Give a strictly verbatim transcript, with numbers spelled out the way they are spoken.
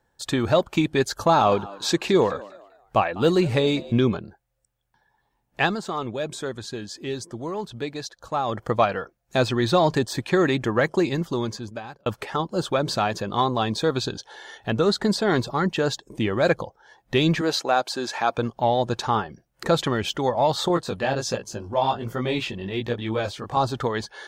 to help keep its cloud secure by Lily Hay Newman. Amazon Web Services is the world's biggest cloud provider. As a result, its security directly influences that of countless websites and online services. And those concerns aren't just theoretical. Dangerous lapses happen all the time. Customers store all sorts of datasets and raw information in A W S repositories,